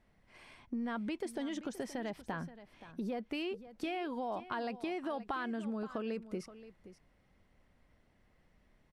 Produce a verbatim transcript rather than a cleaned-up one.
Να μπείτε στο News είκοσι τέσσερα επτά, γιατί, γιατί και εγώ, και αλλά και εδώ ο Πάνος μου, ηχολήπτης,